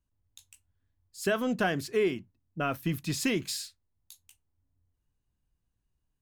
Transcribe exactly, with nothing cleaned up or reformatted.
seven times eight na fifty-six.